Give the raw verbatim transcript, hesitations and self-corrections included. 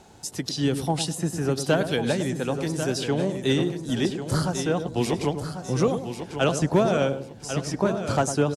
qui franchissait ces obstacles. Là, il est à l'organisation et il est traceur. Bonjour Jean. Bonjour. Alors c'est quoi, euh, c'est quoi traceur?